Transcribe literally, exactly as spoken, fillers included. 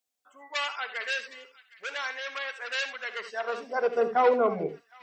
tuba a gare shi, muna neman ya tsare mu daga sharre-sharren kawunanmu.